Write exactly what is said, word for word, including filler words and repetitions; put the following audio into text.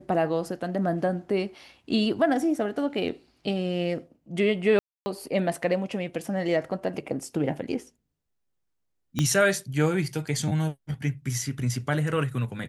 empalagoso, tan demandante. Y bueno, sí, sobre todo que eh, yo, yo enmascaré mucho mi personalidad con tal de que él estuviera feliz. Y sabes, yo he visto que eso es uno de los princi- principales errores que uno comete.